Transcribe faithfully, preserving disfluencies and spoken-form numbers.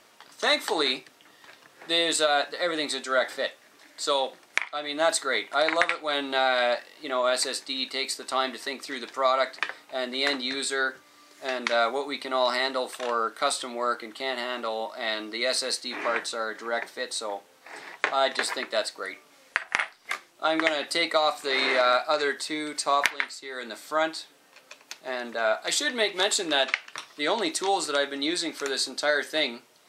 thankfully, there's uh, everything's a direct fit. So, I mean, that's great. I love it when, uh, you know, S S D takes the time to think through the product and the end user and uh, what we can all handle for custom work and can't handle, and the S S D parts are a direct fit, so I just think that's great. I'm going to take off the uh, other two top links here in the front, and uh, I should make mention that the only tools that I've been using for this entire thing